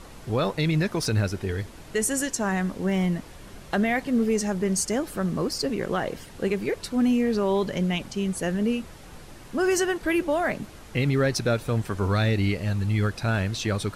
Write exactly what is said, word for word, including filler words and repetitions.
Well, Amy Nicholson has a theory. This is a time when American movies have been stale for most of your life. Like, if you're twenty years old in nineteen seventy, movies have been pretty boring. Amy writes about film for Variety and the New York Times. She also